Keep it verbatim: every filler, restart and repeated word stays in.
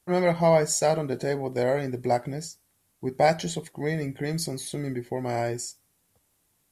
Remember how I sat on the table there in the blackness, with patches of green and crimson swimming before my eyes.